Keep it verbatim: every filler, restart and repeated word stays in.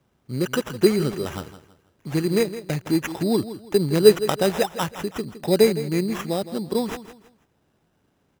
مےٚ کھٔژ بیٚیہِ ہٕنٛز لہر ییٚلہِ مےٚ پیکیج کھوٗل تہٕ مےٚ لٔج پتہ زِ اتھ سۭتۍ گۄڈے مےٚ نِش واتنہٕ برٛونٛہہ